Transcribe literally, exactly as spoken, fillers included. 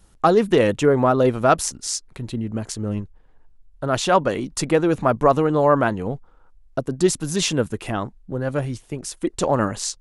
"I lived there during my leave of absence," continued Maximilian, "and I shall be, together with my brother-in-law Emmanuel, at the disposition of the Count whenever he thinks fit to honour us."